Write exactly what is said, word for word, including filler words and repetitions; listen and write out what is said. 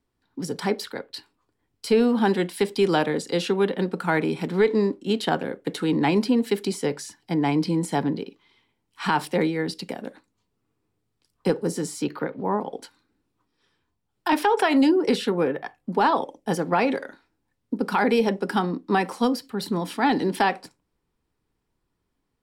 It was a typescript. two hundred fifty letters Isherwood and Bacardi had written each other between nineteen fifty-six and nineteen seventy, half their years together. It was a secret world. I felt I knew Isherwood well as a writer. Bacardi had become my close personal friend. In fact,